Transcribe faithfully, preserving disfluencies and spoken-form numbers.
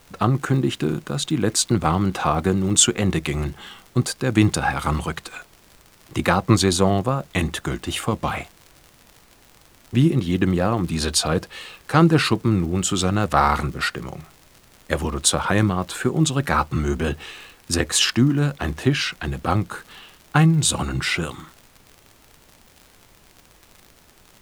ankündigte, dass die letzten warmen Tage nun zu Ende gingen und der Winter heranrückte. Die Gartensaison war endgültig vorbei. Wie in jedem Jahr um diese Zeit kam der Schuppen nun zu seiner wahren Bestimmung. Er wurde zur Heimat für unsere Gartenmöbel. Sechs Stühle, ein Tisch, eine Bank, ein Sonnenschirm.